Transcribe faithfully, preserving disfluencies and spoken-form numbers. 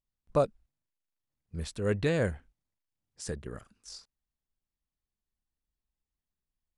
"But, Mister Adair," said Durrance.